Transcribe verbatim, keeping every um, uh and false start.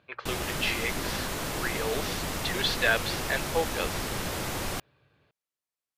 include jigs, reels, two steps, and polkas.